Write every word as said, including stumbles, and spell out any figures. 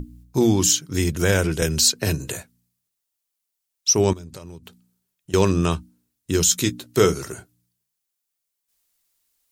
Hus vid världens ände. Suomentanut Jonna Joskit Pöyrö.